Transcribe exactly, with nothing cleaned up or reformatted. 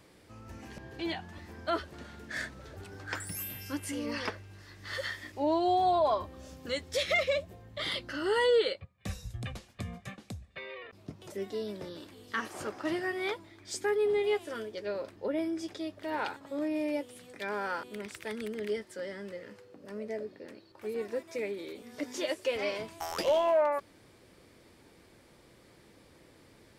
よいしょ。あ、まつげが。おお、めっちゃいい。かわいい。次に、あ、そう、これがね、下に塗るやつなんだけど、オレンジ系か、こういうやつか、今下に塗るやつを選んでる。涙袋に。こういうどっちがいい？こっち OK です。おお。